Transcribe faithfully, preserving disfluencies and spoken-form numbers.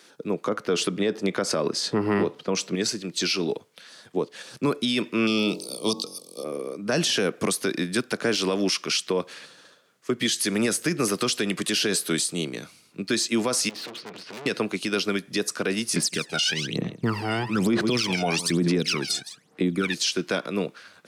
ну, как-то, чтобы меня это не касалось. Угу. Вот, потому что мне с этим тяжело. Вот. Ну, и м- вот э, дальше просто идет такая же ловушка, что вы пишете, мне стыдно за то, что я не путешествую с ними. Ну, то есть, и у вас есть собственное представление о том, какие должны быть детско-родительские отношения. Uh-huh. Но вы их тоже не можете выдерживать. И говорите, что это, ну,